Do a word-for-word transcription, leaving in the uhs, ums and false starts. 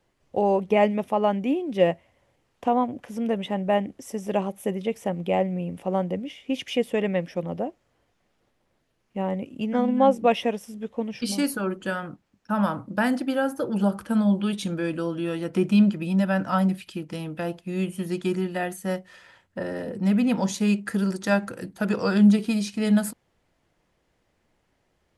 O gelme falan deyince tamam kızım demiş, hani ben sizi rahatsız edeceksem gelmeyeyim falan demiş. Hiçbir şey söylememiş ona da. Yani inanılmaz Hmm. başarısız bir Bir konuşma. şey soracağım. Tamam. Bence biraz da uzaktan olduğu için böyle oluyor. Ya dediğim gibi yine ben aynı fikirdeyim. Belki yüz yüze gelirlerse e, ne bileyim o şey kırılacak. Tabii o önceki ilişkileri nasıl